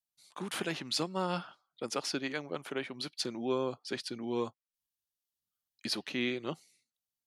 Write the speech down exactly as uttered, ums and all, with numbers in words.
gut, vielleicht im Sommer, dann sagst du dir irgendwann vielleicht um siebzehn Uhr, sechzehn Uhr, ist okay, ne?